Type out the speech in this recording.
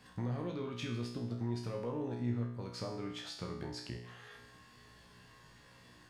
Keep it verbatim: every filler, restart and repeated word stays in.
Нагороди вручив заступник міністра оборони Ігор Олександрович Старобінський.